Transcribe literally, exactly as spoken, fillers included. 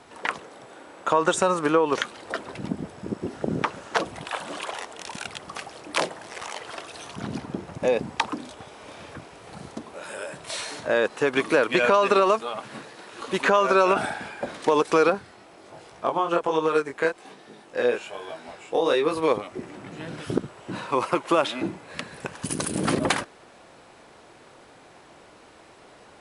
Kaldırsanız bile olur. Evet. Evet. Evet, tebrikler. Bir kaldıralım. Bir kaldıralım balıkları. Aman rapalılara dikkat. Evet. Olayımız bu. Balıklar.